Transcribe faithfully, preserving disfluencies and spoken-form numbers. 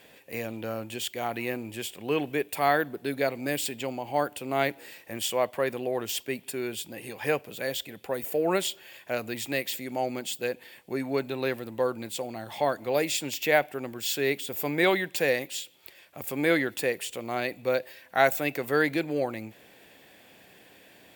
and uh, just got in just a little bit tired, but do got a message on my heart tonight. And so I pray the Lord will speak to us and that He'll help us. I ask you to pray for us uh, these next few moments, that we would deliver the burden that's on our heart. Galatians chapter number six, a familiar text, a familiar text tonight, but I think a very good warning.